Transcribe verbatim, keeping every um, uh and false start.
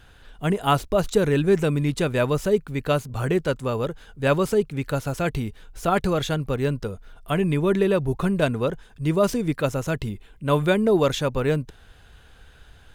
आणि आसपासच्या रेल्वे जमिनीच्या व्यावसायिक विकास भाडेतत्त्वावर व्यावसायिक विकासासाठी साठ वर्षांपर्यंत आणि निवडलेल्या भूखंडांवर निवासी विकासासाठी नव्याण्णऊ वर्षापर्यंत.